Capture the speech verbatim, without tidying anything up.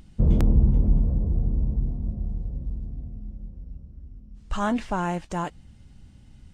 Pond five.